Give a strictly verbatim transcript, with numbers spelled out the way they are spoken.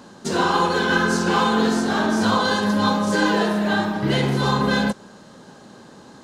Schouder aan schouder staan, zal het vanzelf gaan. Licht op het